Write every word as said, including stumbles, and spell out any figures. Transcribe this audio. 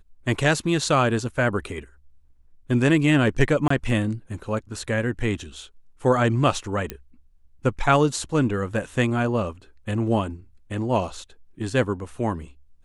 and cast me aside as a fabricator. And then again I pick up my pen and collect the scattered pages, for I must write it. The pallid splendor of that thing I loved, and won, and lost, is ever before me.